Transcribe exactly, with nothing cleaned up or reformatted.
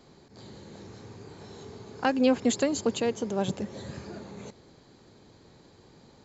Огнев, ничто не случается дважды.